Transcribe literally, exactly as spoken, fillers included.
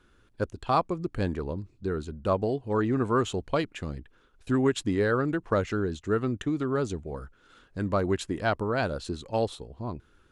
At the top of the pendulum, there is a double or universal pipe joint through which the air under pressure is driven to the reservoir, and by which the apparatus is also hung.